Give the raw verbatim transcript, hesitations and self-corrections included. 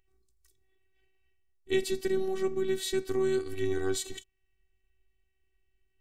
Эти три мужа были все трое в генеральских